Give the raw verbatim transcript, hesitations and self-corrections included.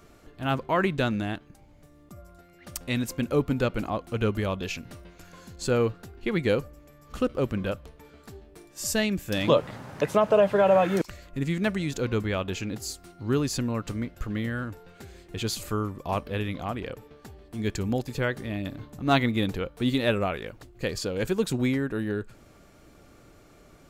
And I've already done that, and it's been opened up in Adobe Audition. So here we go. Clip opened up. Same thing. Look, it's not that I forgot about you. And if you've never used Adobe Audition, it's really similar to Premiere. It's just for editing audio. You can go to a multi-track, and I'm not going to get into it, but you can edit audio. Okay, so if it looks weird or you're